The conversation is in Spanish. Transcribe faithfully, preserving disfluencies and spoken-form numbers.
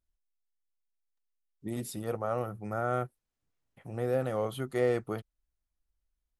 Sí, sí, hermano, es una, es una idea de negocio que pues